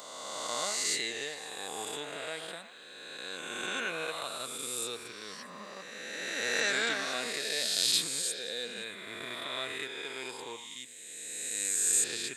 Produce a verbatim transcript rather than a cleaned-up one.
Markete